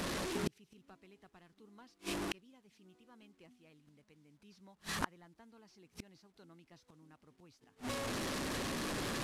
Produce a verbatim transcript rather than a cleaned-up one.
Difícil papeleta para Artur Mas, que vira definitivamente hacia el independentismo, adelantando las elecciones autonómicas con una propuesta.